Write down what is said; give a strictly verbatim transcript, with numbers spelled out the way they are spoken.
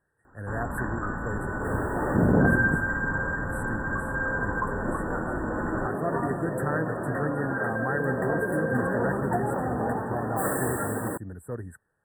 And it absolutely plays a game. I thought it'd be a good time to bring in uh, Myron Goldfield, who's director of the Institute of Minnesota. He's